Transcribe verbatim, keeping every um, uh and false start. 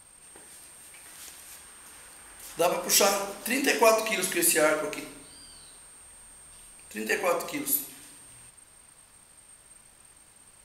Dá para puxar trinta e quatro quilos com esse arco aqui. trinta e quatro quilos.